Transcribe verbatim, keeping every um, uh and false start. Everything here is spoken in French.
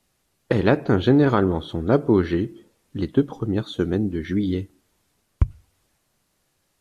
Elle atteint généralement son apogée les deux premières semaines de juillet.